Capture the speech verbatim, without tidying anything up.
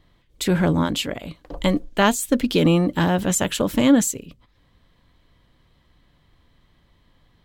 to her lingerie. And that's the beginning of a sexual fantasy.